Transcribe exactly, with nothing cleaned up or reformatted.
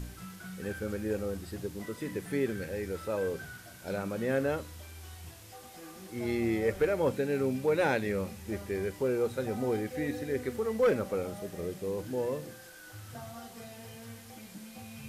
en F M Líder noventa y siete punto siete, firmes ahí los sábados a la mañana. Y esperamos tener un buen año, ¿viste? Después de dos años muy difíciles, que fueron buenos para nosotros de todos modos.